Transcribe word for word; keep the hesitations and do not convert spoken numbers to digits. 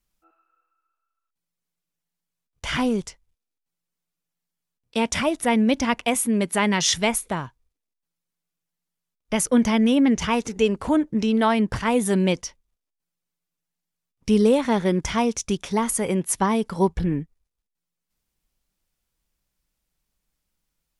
Teilt. Er teilt sein Mittagessen mit seiner Schwester. Das Unternehmen teilt den Kunden die neuen Preise mit. Die Lehrerin teilt die Klasse in zwei Gruppen.